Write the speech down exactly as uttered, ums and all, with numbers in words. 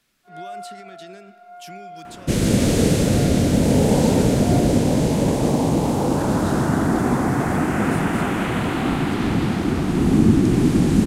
무한 책임을 지는 주무부처.